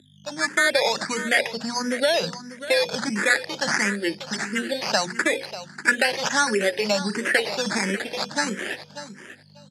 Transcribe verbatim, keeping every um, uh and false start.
and your father ought to have met with you on the road, for it is exactly the same route which he himself took, and that is how we have been able to trace your journey to this place.